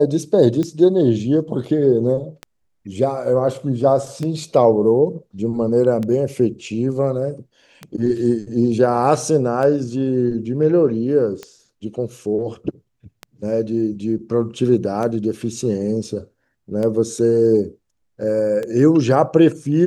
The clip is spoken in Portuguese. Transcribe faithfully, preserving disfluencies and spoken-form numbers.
É desperdício de energia, porque, né, já, eu acho que já se instaurou de maneira bem efetiva, né, e, e- e já há sinais de, de melhorias, de conforto, né, de, de produtividade, de eficiência, né, você, é, eu já prefiro